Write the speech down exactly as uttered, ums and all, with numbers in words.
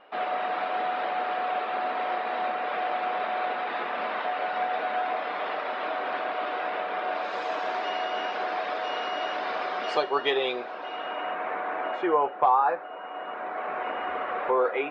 Looks like we're getting two oh five for eight.